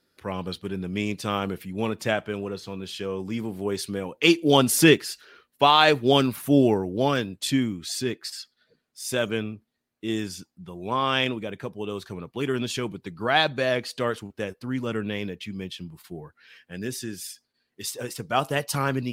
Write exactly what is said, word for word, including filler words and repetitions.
promise. But in the meantime, if you want to tap in with us on the show, leave a voicemail, eight one six, five one four, one two six seven is the line. We got a couple of those coming up later in the show, but the grab bag starts with that three-letter name that you mentioned before. And this is, it's, it's about that time in the